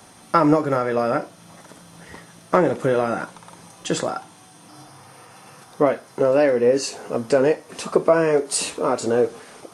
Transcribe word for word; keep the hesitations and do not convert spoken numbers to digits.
I'm not going to have it like that. I'm going to put it like that. Just like that. Right, now there it is. I've done it. It took about, I don't know,